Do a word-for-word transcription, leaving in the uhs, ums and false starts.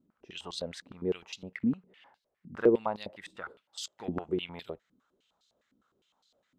čiže so zemskými ročníkmi. Drevo má nejaký vzťah s kovovými ročníkmi.